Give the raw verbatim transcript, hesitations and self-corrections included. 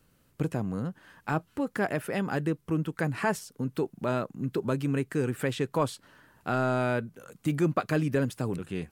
Pertama, apakah F M ada peruntukan khas untuk uh, untuk bagi mereka refresher course uh, tiga empat kali dalam setahun? Okey.